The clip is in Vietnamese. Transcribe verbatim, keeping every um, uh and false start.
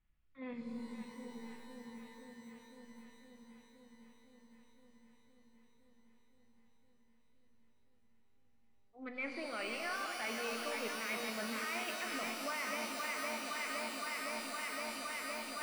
Ừ. Mình đang suy nghĩ á, tại vì công việc này thì mình thấy áp lực quá.